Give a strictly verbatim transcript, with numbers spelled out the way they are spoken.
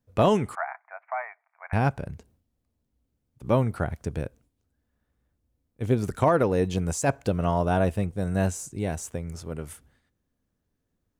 Bone cracked. That's probably what happened. The bone cracked a bit. If it was the cartilage and the septum and all that, I think then this, yes, things would have